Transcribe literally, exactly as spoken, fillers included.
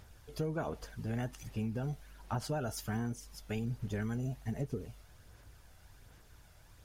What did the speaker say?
throughout the United Kingdom, as well as France, Spain, Germany and Italy.